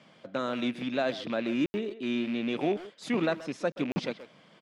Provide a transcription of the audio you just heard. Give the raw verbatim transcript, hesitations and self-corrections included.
dans les villages malais et Nénéro sur l'axe Sakemushak.